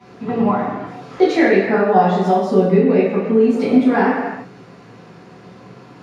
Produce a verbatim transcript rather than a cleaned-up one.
even more. The charity car wash is also a good way for police to interact